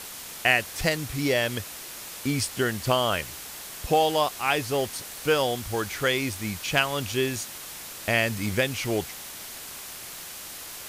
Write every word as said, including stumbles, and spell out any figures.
at ten p.m. Eastern Time. Paula Iselt's film portrays the challenges and eventual